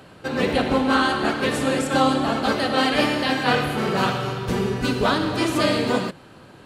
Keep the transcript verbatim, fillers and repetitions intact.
Metti a pomata che il sole scotta, totte baretta calfula, tutti quanti seguono.